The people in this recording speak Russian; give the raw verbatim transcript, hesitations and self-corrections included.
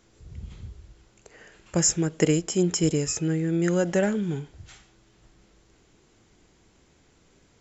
посмотреть интересную мелодраму